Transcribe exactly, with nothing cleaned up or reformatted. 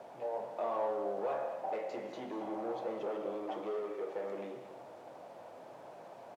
Uh, what activity do you most enjoy doing together with your family?